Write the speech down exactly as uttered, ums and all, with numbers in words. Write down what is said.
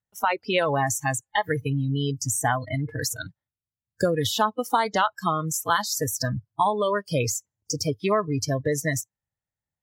Shopify P O S has everything you need to sell in person. Go to shopify.com slash system, all lowercase, to take your retail business